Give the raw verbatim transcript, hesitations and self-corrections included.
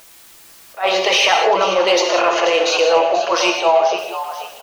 Vaig deixar una modesta referència del compositor